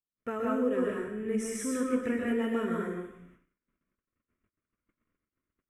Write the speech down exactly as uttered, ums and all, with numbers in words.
paura, nessuno ti prende la mano.